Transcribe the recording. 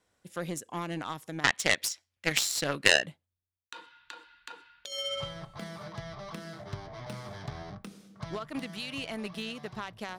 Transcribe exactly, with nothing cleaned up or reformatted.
for his on and off the mat tips. They're so good. Welcome to Beauty and the Gi, the podcast